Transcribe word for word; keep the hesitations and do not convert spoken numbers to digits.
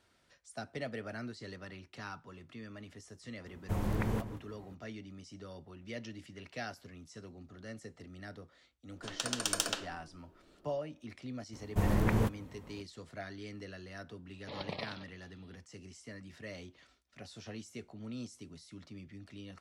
Sta appena preparandosi a levare il capo, le prime manifestazioni avrebbero avuto luogo un paio di mesi dopo. Il viaggio di Fidel Castro, iniziato con prudenza, è terminato in un crescendo di entusiasmo. Poi il clima si sarebbe rapidamente teso fra Allende, l'alleato obbligato alle Camere, e la Democrazia Cristiana di Frei, fra socialisti e comunisti, questi ultimi più inclini al